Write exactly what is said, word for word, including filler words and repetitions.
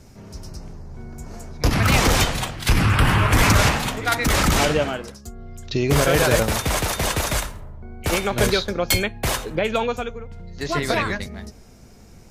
मार दिया मार दिया ठीक है मैं राइट जा रहा हूं एक नॉक कर दिया उसने क्रॉसिंग में गाइस लॉन्ग वाले करो जैसे ही वाली बिल्डिंग में